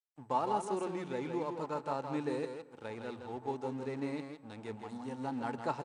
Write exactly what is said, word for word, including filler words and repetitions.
ಬಾಲಾಸೋರಲ್ಲಿ ರೈಲು ಅಪಘಾತ ಆದ್ಮೇಲೆ ರೈಲಲ್ಲಿ ಹೋಗೋದಂದ್ರೇನೆ ನಂಗೆ ಮೈಯೆಲ್ಲ ನಡ್ಕ